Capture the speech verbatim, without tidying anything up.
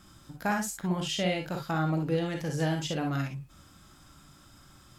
כעס כמו שככה מגבירים את הזרם של המים.